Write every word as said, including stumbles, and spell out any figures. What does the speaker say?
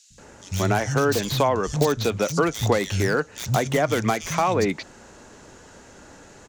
When I heard and saw reports of the earthquake here, I gathered my colleagues